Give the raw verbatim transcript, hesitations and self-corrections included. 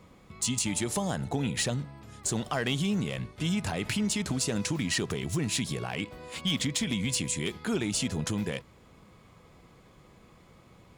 其解决方案供应商从二零一一年第一台拼接图像处理设备问世以来，一直致力于解决各类系统中的